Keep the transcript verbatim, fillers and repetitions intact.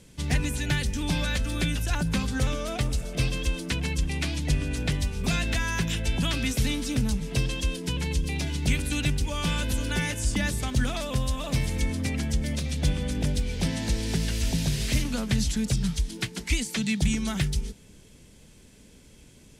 Anything I do, I do it out of love. Brother, don't be stingy now. Give to the poor tonight, share some love. King of the streets now, kiss to the beamer.